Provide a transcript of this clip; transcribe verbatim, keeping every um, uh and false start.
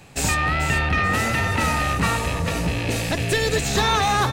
To the shore.